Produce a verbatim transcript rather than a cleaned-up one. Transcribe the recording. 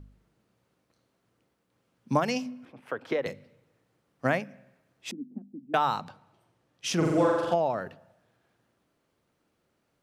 Money? Forget it, right? Should have kept the job. Should have worked hard.